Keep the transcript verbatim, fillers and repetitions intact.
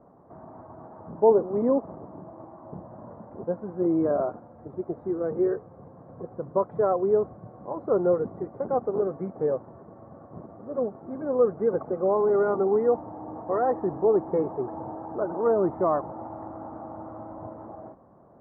bullet wheel. This is the, uh, as you can see right here, it's the buckshot wheels. Also notice too, check out the little details. Little, even the little divots, they go all the way around the wheel, are actually bullet casings. Look really sharp.